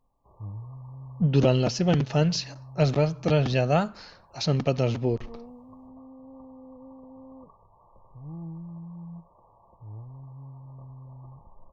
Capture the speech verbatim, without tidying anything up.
Durant la seva infància es va traslladar a Sant Petersburg.